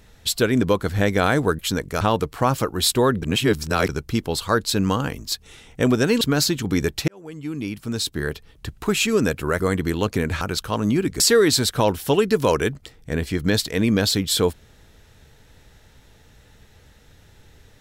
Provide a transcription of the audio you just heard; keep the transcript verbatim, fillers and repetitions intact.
Studying the book of Haggai, we're seeing that how the prophet restored initiatives now to the people's hearts and minds. And within this message will be the tailwind you need from the Spirit to push you in that direction. We're going to be looking at how it's calling you to go. The series is called Fully Devoted, and if you've missed any message so far,